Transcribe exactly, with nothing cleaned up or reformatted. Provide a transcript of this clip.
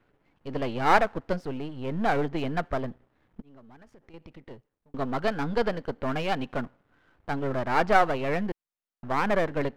இதுல யார குத்தம் சொல்லி என்ன அழுது என்ன பலன்? நீங்க மனசை தேத்திக்கிட்டு உங்க மகன் அங்கதனுக்கு துணையா நிக்கணும். தங்களோட ராஜாவை இழந்து வானரர்களுக்கு